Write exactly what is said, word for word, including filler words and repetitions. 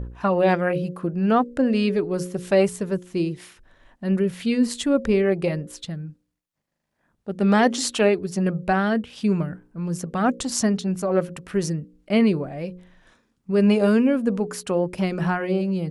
However, he could not believe it was the face of a thief, and refused to appear against him. But the magistrate was in a bad humour, and was about to sentence Oliver to prison anyway, when the owner of the bookstall came hurrying in.